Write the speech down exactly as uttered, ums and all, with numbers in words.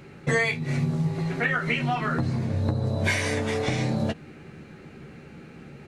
Great. Your favorite meat lovers.